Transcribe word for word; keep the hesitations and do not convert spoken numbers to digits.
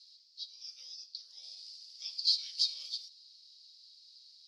So I know that they're all about the same size.